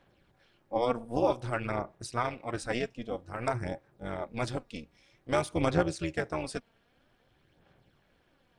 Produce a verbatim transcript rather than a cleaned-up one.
और वो अवधारणा इस्लाम और ईसाईयत की जो अवधारणा है मजहब की, मैं उसको मजहब इसलिए कहता हूँ, उसे